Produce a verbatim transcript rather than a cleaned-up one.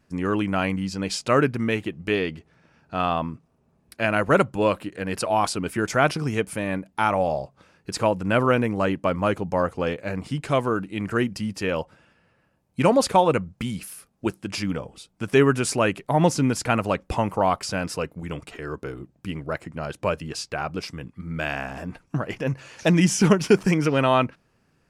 in the early nineties, and they started to make it big. Um, and I read a book, and it's awesome. If you're a Tragically Hip fan at all, it's called The Never-Ending Light by Michael Barclay, and he covered in great detail, you'd almost call it a beef with the Junos, that they were just like, almost in this kind of like punk rock sense, like, we don't care about being recognized by the establishment, man, right? And and these sorts of things that went on.